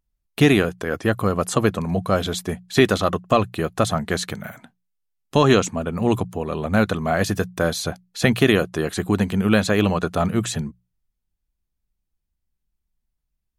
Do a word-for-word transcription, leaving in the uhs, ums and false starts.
Kirjoittajat jakoivat sovitun mukaisesti siitä saadut palkkiot tasan keskenään. Pohjoismaiden ulkopuolella näytelmää esitettäessä sen kirjoittajaksi kuitenkin yleensä ilmoitetaan yksin